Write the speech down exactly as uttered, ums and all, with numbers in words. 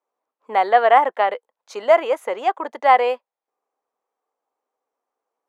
நல்லவரா இருக்காரு. சில்லறைய சரியா குடுத்துட்டாரே.